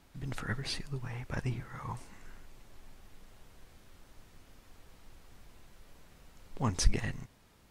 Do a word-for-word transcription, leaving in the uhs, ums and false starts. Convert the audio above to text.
been forever sealed away by the hero. Once again,